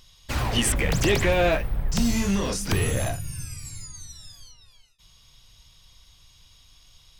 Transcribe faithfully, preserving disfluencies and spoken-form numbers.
Дискотека девяностые.